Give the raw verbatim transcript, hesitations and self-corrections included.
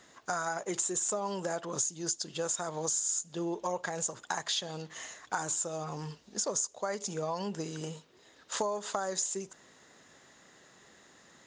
Uh, it's a song that was used to just have us do all kinds of action. As um, this was quite young, the four, five, six.